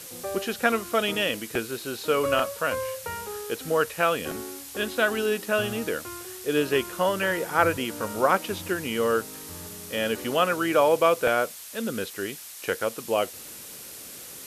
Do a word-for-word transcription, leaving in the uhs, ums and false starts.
which is kind of a funny name because this is so not French. It's more Italian, and it's not really Italian either. It is a culinary oddity from Rochester, New York, and if you want to read all about that and the mystery, check out the blog.